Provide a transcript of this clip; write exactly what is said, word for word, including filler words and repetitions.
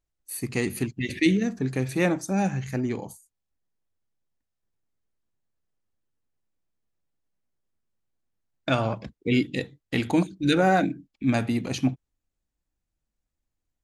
في كي... في الكيفية في الكيفية نفسها هيخليه يقف. اه ال... الكونسيبت ده بقى ما بيبقاش